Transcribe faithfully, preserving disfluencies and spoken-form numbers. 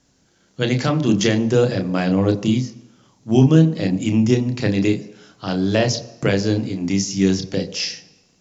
When it comes to gender and minorities, women and Indian candidates are less present in this year's batch.